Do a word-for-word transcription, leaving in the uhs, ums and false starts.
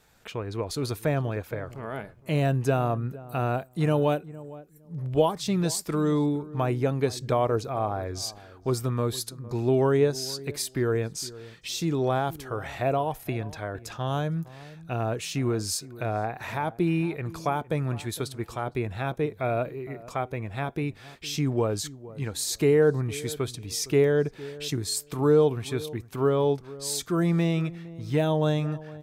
actually as well. So it was a family affair. All right. And um, uh, you know what? Watching this through my youngest daughter's eyes was the most glorious experience. She laughed her head off the entire time. Uh, she was uh, happy and clapping when she was supposed to be clappy and happy, uh, clapping and happy. She was, you know, scared when she was supposed to be scared. She was thrilled when she was supposed to be thrilled, screaming, yelling,